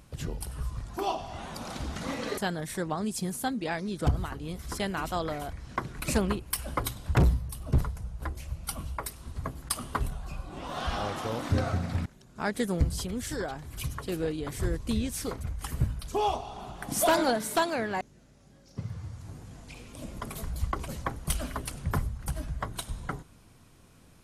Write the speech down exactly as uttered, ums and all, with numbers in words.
球。赛呢是王励勤三比二逆转了马林，先拿到了胜利。好球。而这种形式啊，这个也是第一次。三个三个人来。